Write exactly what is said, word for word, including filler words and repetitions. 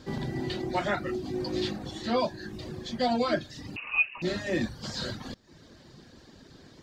What happened? She got, she got away. Yes.